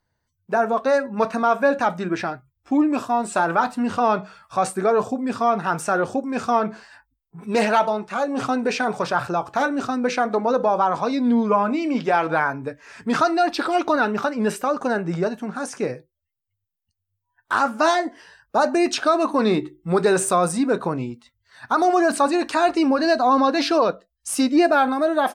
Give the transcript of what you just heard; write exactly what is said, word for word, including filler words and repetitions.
در واقع متمول تبدیل بشن. پول میخوان، ثروت میخوان، خواستگار خوب میخوان، همسر خوب میخوان، مهربانتر میخوان بشن، خوش اخلاقتر میخوان بشن، دنبال باورهای نورانی میگردند. میخوان اینا رو چیکار کنن؟ میخوان اینستال کنن دیگه. یادتون هست که اول باید برید چیکار بکنید؟ مدل سازی بکنید. اما مدل سازی رو کردی، مدلت آماده شد، سی دی برنامه رو رفت